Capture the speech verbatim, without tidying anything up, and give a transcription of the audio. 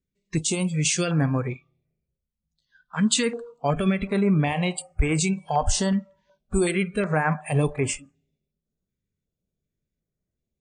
to change visual memory. Uncheck automatically manage paging option to edit the RAM allocation.